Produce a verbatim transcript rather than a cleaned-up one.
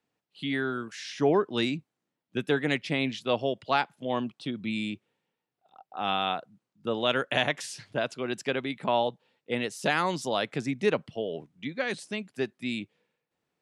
here shortly that they're going to change the whole platform to be uh, the letter X. That's what it's going to be called. And it sounds like, because he did a poll, do you guys think that the